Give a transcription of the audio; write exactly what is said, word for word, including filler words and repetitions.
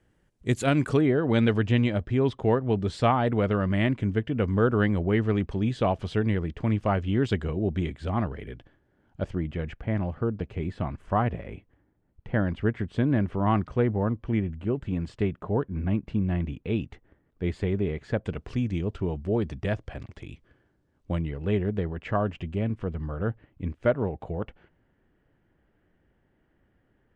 It's unclear when the Virginia Appeals Court will decide whether a man convicted of murdering a Waverly police officer nearly twenty-five years ago will be exonerated. A three-judge panel heard the case on Friday. Terrence Richardson and Ferron Claiborne pleaded guilty in state court in nineteen ninety-eight. They say they accepted a plea deal to avoid the death penalty. One year later, they were charged again for the murder in federal court.